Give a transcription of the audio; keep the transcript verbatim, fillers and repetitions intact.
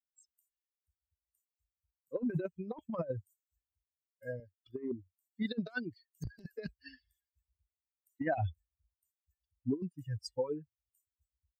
Oh, wir dürfen nochmal äh, drehen. Vielen Dank. Ja, lohnt sich jetzt voll.